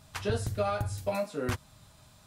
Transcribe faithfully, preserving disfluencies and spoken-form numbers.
Just got sponsored